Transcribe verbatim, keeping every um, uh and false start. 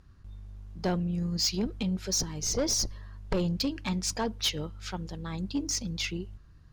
The museum emphasizes painting and sculpture from the nineteenth century.